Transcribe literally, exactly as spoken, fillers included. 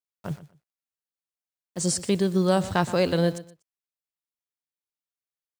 Altså skridtet videre fra forældrene